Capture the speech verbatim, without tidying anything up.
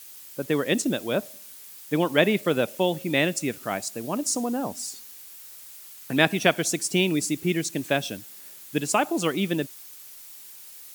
that they were intimate with. They weren't ready for the full humanity of Christ. They wanted someone else. In Matthew chapter sixteen, we see Peter's confession. The disciples are even